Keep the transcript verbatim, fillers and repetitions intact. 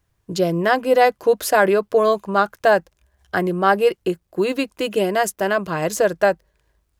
जेन्ना गिरायक खूब साडयो पळोवंक मागतात आनी मागीर एक्कूय विकती घेनासतना भायर सरतात,